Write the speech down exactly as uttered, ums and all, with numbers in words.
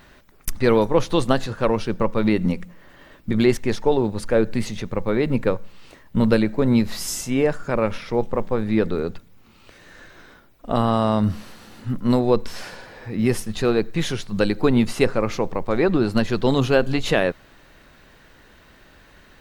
Первый вопрос. Что значит хороший проповедник? Библейские школы выпускают тысячи проповедников, но далеко не все хорошо проповедуют. А, ну вот, если человек пишет, что далеко не все хорошо проповедуют, значит, он уже отличает.